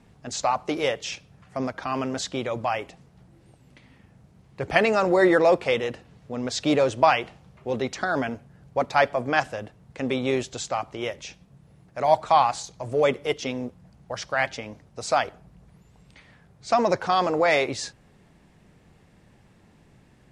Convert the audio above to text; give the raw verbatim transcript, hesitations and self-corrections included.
and stop the itch from the common mosquito bite. Depending on where you're located when mosquitoes bite will determine what type of method can be used to stop the itch. At all costs, avoid itching or scratching the site. Some of the common ways